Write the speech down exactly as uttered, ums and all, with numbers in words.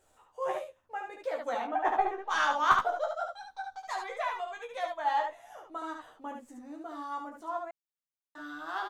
เฮ้ยมันไปเก็บแหวนมาได้หรือเปล่าวะแต่ไม่ใช่มันไม่ได้เก็บแหวนมามันซื้อมามันซ่อนไว้น้